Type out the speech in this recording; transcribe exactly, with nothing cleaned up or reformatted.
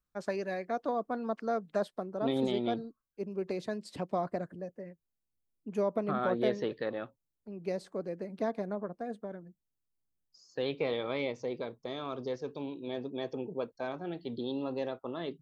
सही रहेगा तो अपन मतलब दस पंद्रह नहीं नहीं नहीं। फिजिकल इनविटेशन छपवा के रख लेते हैं, जो अपन हाँ ये सही इम्पोर्टेंट कह रहे हो। गेस्ट को देते हैं। क्या कहना पड़ता है इस बारे में? सही कह रहे हो भाई, ऐसा ही करते हैं। और जैसे तुम मैं मैं तुमको बता रहा था ना कि डीन वगैरह को ना एक